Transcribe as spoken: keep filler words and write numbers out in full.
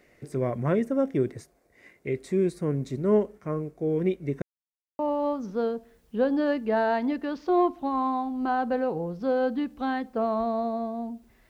実は前沢牛です。え中尊寺の観光に出かけJe ne gagne que cent francs, ma belle rose du printemps.